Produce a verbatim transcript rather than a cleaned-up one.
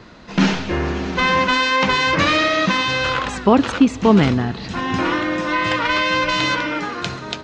Sportski spomenar.